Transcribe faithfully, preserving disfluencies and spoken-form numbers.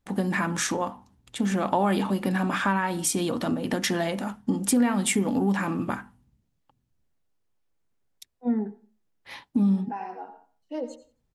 不跟他们说，就是偶尔也会跟他们哈拉一些有的没的之类的，嗯，尽量的去融入他们吧。嗯，明嗯。白了，确实。